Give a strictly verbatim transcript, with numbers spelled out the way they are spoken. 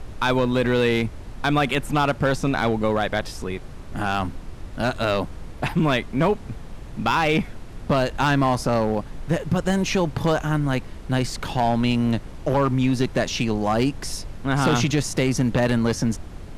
I will literally, I'm like, it's not a person. I will go right back to sleep. Um, uh-oh. I'm like, nope, bye. But I'm also, th- but then she'll put on like nice calming or music that she likes. Uh-huh. So she just stays in bed and listens